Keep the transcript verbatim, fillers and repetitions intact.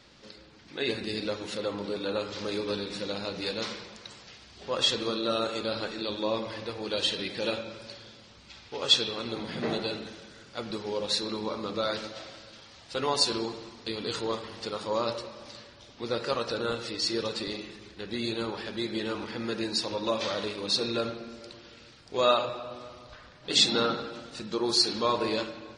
من يهده الله فلا مضل له ومن يضلل فلا هادي له، وأشهد أن لا إله إلا الله وحده لا شريك له، وأشهد أن محمدا عبده ورسوله. أما بعد، فنواصل أيها الإخوة والأخوات مذاكرتنا في سيرة نبينا وحبيبنا محمد صلى الله عليه وسلم. وعشنا في الدروس الماضية